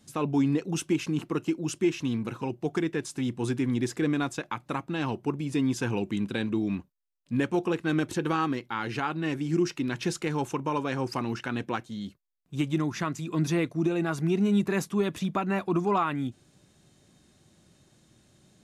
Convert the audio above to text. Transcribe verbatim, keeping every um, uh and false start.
Stal boj neúspěšných proti úspěšným, vrchol pokrytectví, pozitivní diskriminace a trapného podbízení se hloupým trendům. Nepoklekneme před vámi a žádné výhrušky na českého fotbalového fanouška neplatí. Jedinou šancí Ondřeje Kůdely na zmírnění trestu je případné odvolání.